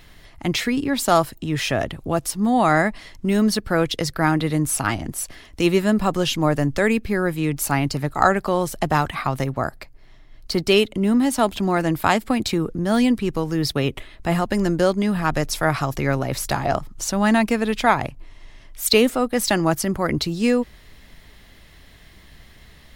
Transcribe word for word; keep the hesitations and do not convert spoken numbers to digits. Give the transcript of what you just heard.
And treat yourself, you should. What's more, Noom's approach is grounded in science. They've even published more than thirty peer-reviewed scientific articles about how they work. To date, Noom has helped more than five point two million people lose weight by helping them build new habits for a healthier lifestyle. So why not give it a try? Stay focused on what's important to you